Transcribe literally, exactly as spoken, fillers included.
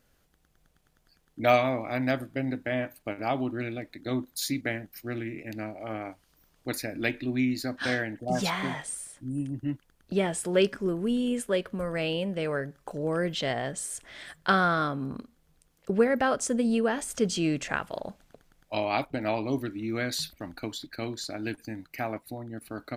No, I've never been to Banff, but I would really like to go see Banff. Really, in a uh, what's that, Lake Louise up there in Glasgow? Yes. Hmm. Yes, Lake Louise, Lake Moraine, they were gorgeous. Um, whereabouts in the U S did you travel? Oh, I've been all over the U S from coast to coast. I lived in California for a couple